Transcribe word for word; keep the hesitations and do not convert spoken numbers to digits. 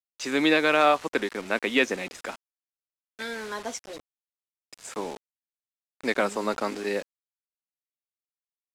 沈みながらホテル行くのもなんか嫌じゃないですか。うん、まあ確かに。そうだからそんな感じで